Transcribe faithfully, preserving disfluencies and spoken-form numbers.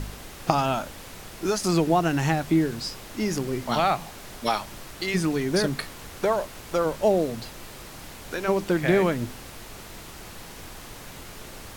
Uh, this is a one and a half years, easily. Wow. Wow. wow. Easily. They're, Some... they're, they're old. They know what they're okay. doing.